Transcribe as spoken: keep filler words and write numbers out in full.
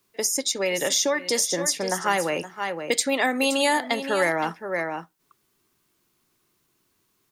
is situated a short distance from the highway between Armenia and Pereira.